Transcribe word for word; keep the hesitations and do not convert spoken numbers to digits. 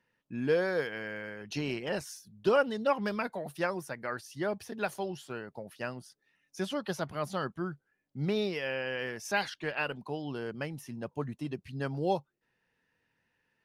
le euh, J A S donne énormément confiance à Garcia, puis c'est de la fausse euh, confiance. C'est sûr que ça prend ça un peu, mais euh, sache que Adam Cole, euh, même s'il n'a pas lutté depuis neuf mois,